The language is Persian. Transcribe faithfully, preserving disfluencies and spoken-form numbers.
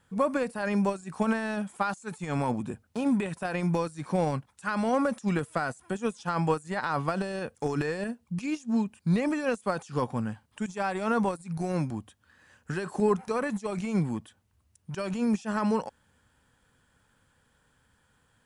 با بهترین بازیکن فصل تیم ما بوده. این بهترین بازیکن تمام طول فصل به جز چند بازی اول اوله گیج بود، نمیدونست باید چیکار کنه، تو جریان بازی گم بود، رکورددار جاگینگ بود. جاگینگ میشه همون